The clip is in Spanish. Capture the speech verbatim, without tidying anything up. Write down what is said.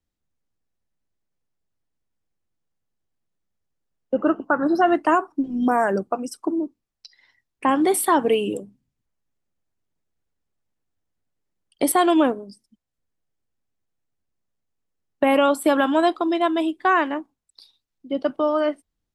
Yo creo que para mí eso sabe tan malo, para mí eso es como tan desabrido. Esa no me gusta. Pero si hablamos de comida mexicana, yo te puedo decir